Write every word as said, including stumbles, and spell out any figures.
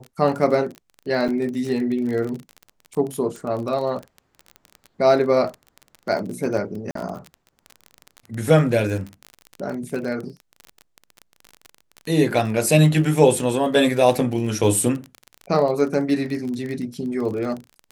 Kanka ben yani ne diyeceğimi bilmiyorum. Çok zor şu anda ama galiba ben büfe derdim ya. Büfe mi derdin? Ben büfe derdim. İyi kanka. Seninki büfe olsun o zaman. Benimki de altın bulmuş olsun. Tamam zaten biri birinci biri ikinci oluyor.